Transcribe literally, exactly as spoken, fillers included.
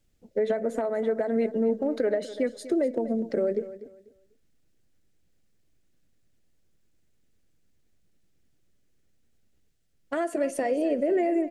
Eu já gostava mais de jogar no, no controle. Acho que eu acostumei com o controle. Ah, você vai sair? Beleza,